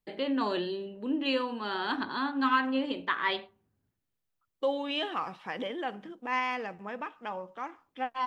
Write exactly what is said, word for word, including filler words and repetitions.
cái nồi bún riêu mà hả, ngon như hiện tại. Tôi á, họ phải đến lần thứ ba là mới bắt đầu có ra